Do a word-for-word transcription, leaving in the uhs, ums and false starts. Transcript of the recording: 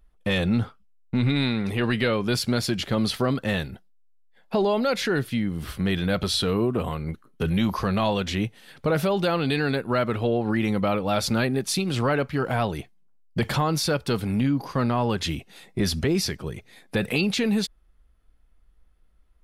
N. Mm-hmm, here we go. This message comes from N. Hello, I'm not sure if you've made an episode on the new chronology, but I fell down an internet rabbit hole reading about it last night, and it seems right up your alley. The concept of new chronology is basically that ancient history